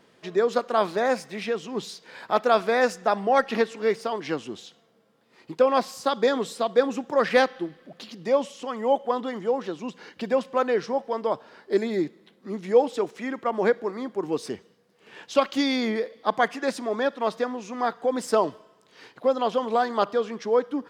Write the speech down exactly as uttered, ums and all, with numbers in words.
de Deus através de Jesus, através da morte e ressurreição de Jesus. Então nós sabemos, sabemos o projeto, o que Deus sonhou quando enviou Jesus, o que Deus planejou quando Ele enviou o seu Filho para morrer por mim e por você. Só que, a partir desse momento, nós temos uma comissão. E quando nós vamos lá em Mateus vinte e oito,